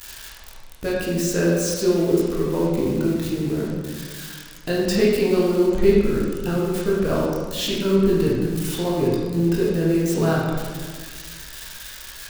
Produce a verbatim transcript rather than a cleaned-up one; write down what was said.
Becky sat still with provoking good humor, and taking a little paper out of her belt, she opened it and flung it into Eddie's lap.